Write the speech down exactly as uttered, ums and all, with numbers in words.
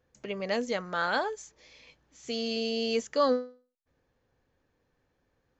primeras llamadas, sí es como